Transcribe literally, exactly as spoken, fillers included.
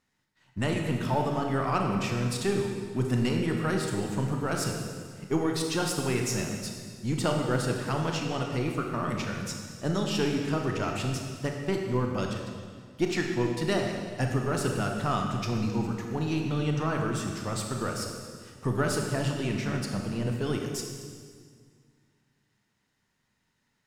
Now you can call them on your auto insurance too, with the Name Your Price tool from Progressive. It works just the way it sounds. You tell Progressive how much you want to pay for car insurance, and they'll show you coverage options that fit your budget. Get your quote today at Progressive dot com to join the over twenty-eight million drivers who trust Progressive. Progressive Casualty Insurance Company and Affiliates.